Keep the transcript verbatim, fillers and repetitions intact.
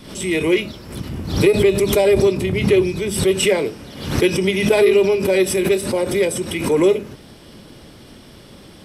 Eroi, drept pentru care vom trimite un gând special pentru militarii români care servesc patria sub tricolor,